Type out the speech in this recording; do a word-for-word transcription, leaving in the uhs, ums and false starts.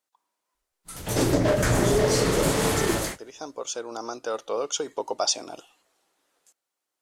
Se caracterizan por ser un amante ortodoxo y poco pasional.